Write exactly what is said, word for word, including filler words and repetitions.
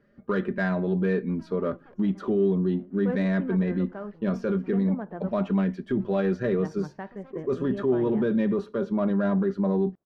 break it down a little bit and sort of retool and re revamp and maybe, you know, instead of giving a bunch of money to two players, hey, let's just let's retool a little bit. Maybe we'll spread some money around, bring some other